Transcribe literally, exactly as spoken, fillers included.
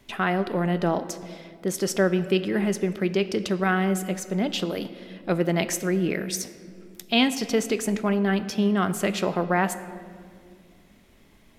child or an adult. This disturbing figure has been predicted to rise exponentially over the next three years. And statistics in twenty nineteen on sexual harassment